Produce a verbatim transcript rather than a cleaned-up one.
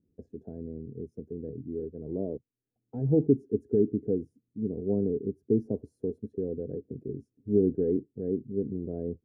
your time in is something that you're going to love. I hope it's it's great because, you know, one, it, it's based off of source material that I think is really great, right? Written by